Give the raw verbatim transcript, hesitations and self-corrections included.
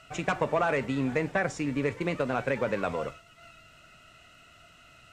capacità popolare di inventarsi il divertimento nella tregua del lavoro.